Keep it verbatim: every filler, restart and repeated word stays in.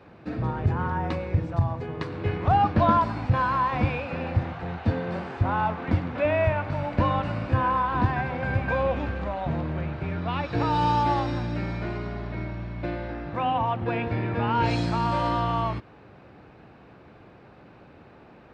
My eyes off of one night, 'cause I remember what a night. Oh, Broadway, here I come. Broadway, here I come.